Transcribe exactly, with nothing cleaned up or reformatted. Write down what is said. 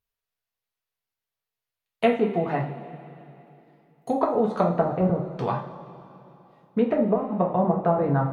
Esipuhe. Kuka uskaltaa erottua? Miten vahva oma tarina